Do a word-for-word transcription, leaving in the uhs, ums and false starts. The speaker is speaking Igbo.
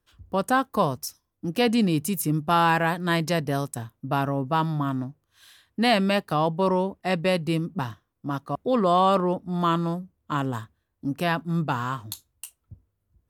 Port Harcourt, nke dị n'etiti mpaghara Niger Delta, bara ụba mmanụ, na-eme ka ọ bụrụ ebe dị mkpa maka ụlọ ọrụ mmanụ ala nke mba ahụ.